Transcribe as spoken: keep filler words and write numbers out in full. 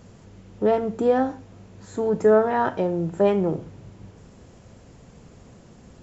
Ramdev Sunderlal and Vanu